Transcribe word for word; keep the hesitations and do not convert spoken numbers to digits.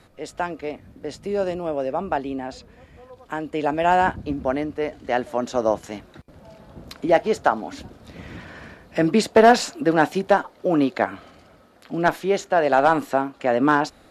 Estanque, vestido de nuevo de bambalinas, ante la mirada imponente de Alfonso doce. Y aquí estamos, en vísperas de una cita única, una fiesta de la danza que además